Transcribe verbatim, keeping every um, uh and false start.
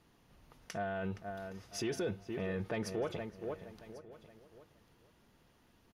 And, and see you soon. See you and soon. Thanks for watching. Thanks for watching. Thanks for watching.